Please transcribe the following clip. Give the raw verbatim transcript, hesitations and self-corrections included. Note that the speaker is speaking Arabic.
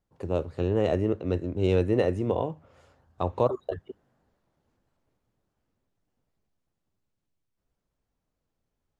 كده خلينا قديمة، مد- هي مدينة قديمة اه، او قرية قديمة.